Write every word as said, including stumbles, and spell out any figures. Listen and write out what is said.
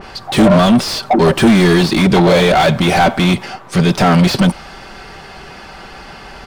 two months or two years, either way, I'd be happy for the time we spent.